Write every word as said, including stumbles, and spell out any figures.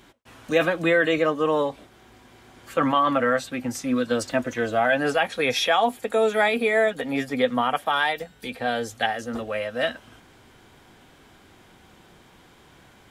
we haven't, we already get a little thermometer so we can see what those temperatures are. And there's actually a shelf that goes right here that needs to get modified because that is in the way of it.